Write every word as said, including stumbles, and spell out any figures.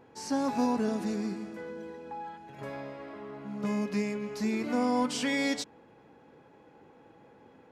Zaboraví, nudím ti noči.